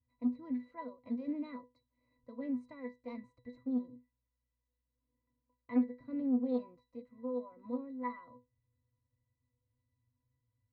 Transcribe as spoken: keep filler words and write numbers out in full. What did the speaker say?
and to and fro, and in and out, the wan stars danced between. And the coming wind did roar more loud,